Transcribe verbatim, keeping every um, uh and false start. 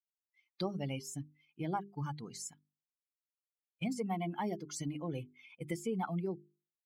tohveleissa ja lakkuhatuissa. Ensimmäinen ajatukseni oli, että siinä on jouk-